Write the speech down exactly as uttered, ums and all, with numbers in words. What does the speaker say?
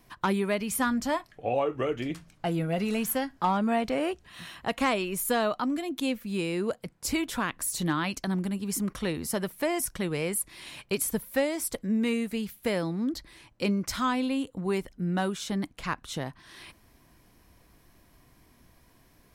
Are you ready, Santa? I'm ready. Are you ready, Lisa? I'm ready. Okay, so I'm going to give you two tracks tonight and I'm going to give you some clues. So the first clue is it's the first movie filmed entirely with motion capture.